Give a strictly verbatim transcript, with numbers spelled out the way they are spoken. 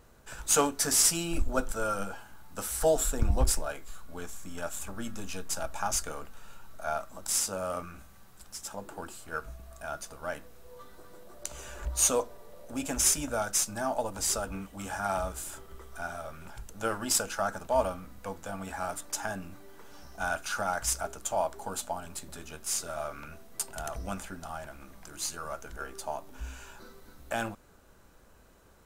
So to see what the the full thing looks like with the uh, three-digit uh, passcode, uh, let's um, let's teleport here uh, to the right. So we can see that now all of a sudden we have um, the reset track at the bottom, but then we have ten uh, tracks at the top corresponding to digits um, uh, one through nine, and there's zero at the very top. And